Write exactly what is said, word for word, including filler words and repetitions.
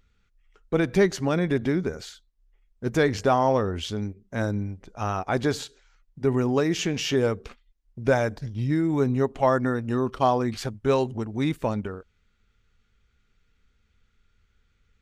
But it takes money to do this. It takes dollars. And, and uh, I just, the relationship that you and your partner and your colleagues have built with WeFunder